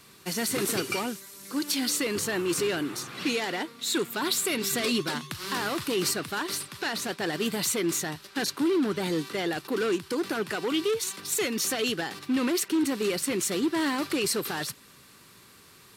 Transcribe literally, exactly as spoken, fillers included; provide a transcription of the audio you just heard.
Casa sense alcohol, cotxes sense emissions. I ara, sofàs sense I V A. A OK Sofàs, passa't a la vida sense. Escull model, tela, color i tot el que vulguis sense I V A. Només quinze dies sense I V A a OK Sofàs.